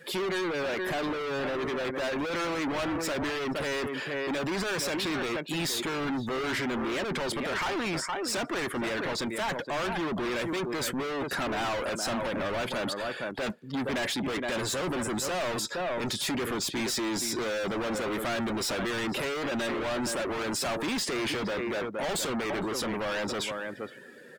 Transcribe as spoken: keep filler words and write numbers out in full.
cuter, they're like cuddlier and everything like that. Literally, one Siberian cave, you know, these are essentially the eastern version of Neanderthals, but they're highly separated from Neanderthals. In fact, arguably, and I think this will come out at some point in our lifetimes, that you can actually break Denisovans themselves into two different species, uh, the ones that we find in the Siberian cave, and then ones that were in Southeast Asia that, that also mated with some of our ancestors.